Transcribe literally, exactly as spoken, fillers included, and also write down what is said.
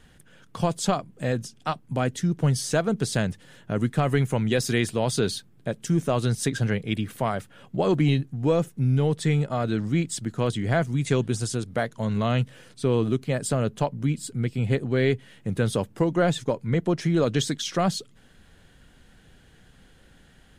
Caught Up adds up by two point seven percent, uh, recovering from yesterday's losses at two thousand six hundred eighty-five. What will be worth noting are the REITs, because you have retail businesses back online. So looking at some of the top REITs making headway in terms of progress, you've got Mapletree Logistics Trust